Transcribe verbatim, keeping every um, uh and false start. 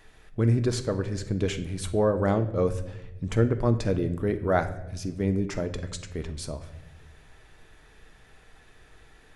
When he discovered his condition, he swore a round oath and turned upon Teddy in great wrath as he vainly tried to extricate himself.